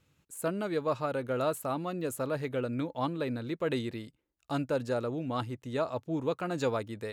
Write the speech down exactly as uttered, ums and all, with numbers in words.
ಸಣ್ಣ ವ್ಯವಹಾರಗಳ ಸಾಮಾನ್ಯ ಸಲಹೆಗಳನ್ನು ಆನ್ಲೈನ್ನಲ್ಲಿ ಪಡೆಯಿರಿ, ಅಂತರ್ಜಾಲವು ಮಾಹಿತಿಯ ಅಪೂರ್ವ ಕಣಜವಾಗಿದೆ.